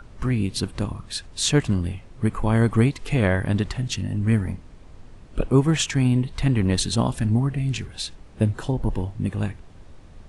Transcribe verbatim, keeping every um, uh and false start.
breeds of dogs certainly require great care and attention in rearing, but overstrained tenderness is often more dangerous than culpable neglect.